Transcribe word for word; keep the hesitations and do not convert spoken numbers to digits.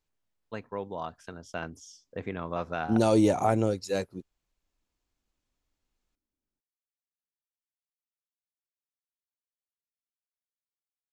like Roblox in a sense, if you know about that. No, yeah, I know exactly.